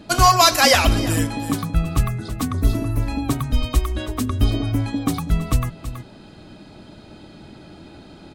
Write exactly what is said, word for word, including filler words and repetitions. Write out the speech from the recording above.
onye ọrụ aka ya bụ